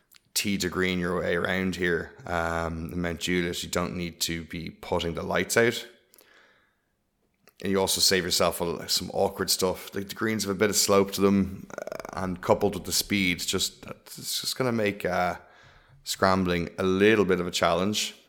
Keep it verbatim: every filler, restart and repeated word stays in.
tee to green your way around here. Um, in Mount Juliet, you don't need to be putting the lights out. And you also save yourself some awkward stuff. Like the greens have a bit of slope to them, and coupled with the speed, just it's just going to make uh, scrambling a little bit of a challenge.